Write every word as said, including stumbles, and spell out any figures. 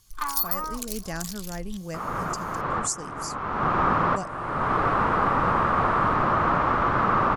quietly laid down her riding whip and tucked up her sleeves. What?